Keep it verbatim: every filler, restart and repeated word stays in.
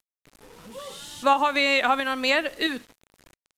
Vad har vi, har vi någon mer ut,